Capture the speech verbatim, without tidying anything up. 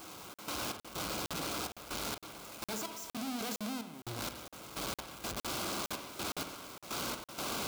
казахский день рождения.